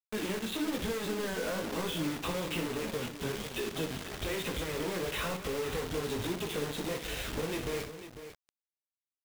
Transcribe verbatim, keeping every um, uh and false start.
Yeah, there's so many players in there. Uh, Russian Cork, you know, the, the, the, the players to play anyway, like half the world, they're players that do defense, and they, when they break